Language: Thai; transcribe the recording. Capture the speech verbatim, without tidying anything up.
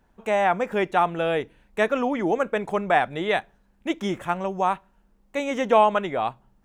แกไม่เคยจำเลยแกก็รู้อยู่ว่ามันเป็นคนแบบนี้อ่ะนี่กี่ครั้งแล้ววะแกยังจะยอมมันอีกเหรอ